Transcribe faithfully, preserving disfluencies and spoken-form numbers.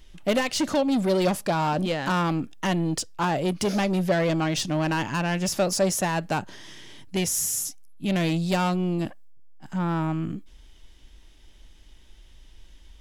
It actually caught me really off guard. Yeah. Um, and uh, it did make me very emotional, and I and I just felt so sad that this, you know, young, um,